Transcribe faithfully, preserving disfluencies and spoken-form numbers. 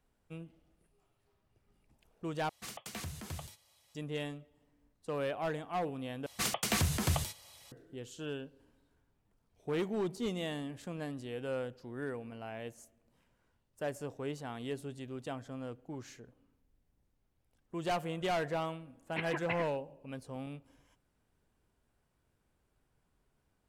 陆家，今天作为二零二五年的，也是回顾纪念圣诞节的主日，我们来再次回想耶稣基督降生的故事。路加福音第二章翻开之后，我们从